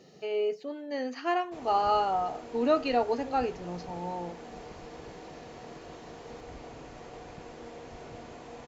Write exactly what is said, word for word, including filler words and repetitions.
쏟는 사랑과 노력이라고 생각이 들어서